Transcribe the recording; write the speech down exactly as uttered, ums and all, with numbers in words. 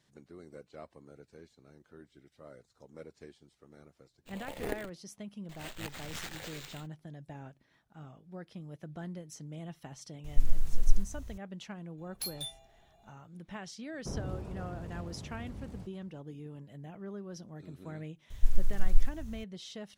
been doing that japa meditation. I encourage you to try it. It's called Meditations for Manifesting. And Doctor Dyer was just thinking about the advice that you gave Jonathan about uh, working with abundance and manifesting, and it's, it's been something I've been trying to work with um, the past year or so, you know, and I was trying for the B M W, and, and that really wasn't working mm-hmm. for me. But then I kind of made the shift